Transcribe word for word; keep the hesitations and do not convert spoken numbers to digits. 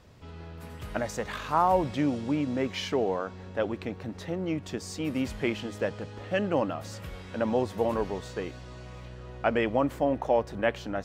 And I said, how do we make sure that we can continue to see these patients that depend on us in the most vulnerable state? I made one phone call to NextGen. I